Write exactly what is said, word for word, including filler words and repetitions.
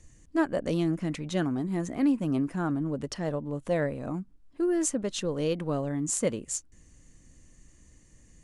Not that the young country gentleman has anything in common with the titled Lothario, who is habitually a dweller in cities.